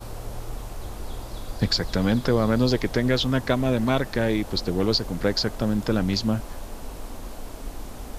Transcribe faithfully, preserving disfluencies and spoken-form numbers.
Exactamente, o a menos de que tengas una cama de marca y pues te vuelvas a comprar exactamente la misma.